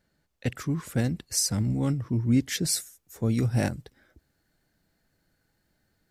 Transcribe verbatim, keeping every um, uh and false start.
A true friend is someone who reaches for your hand.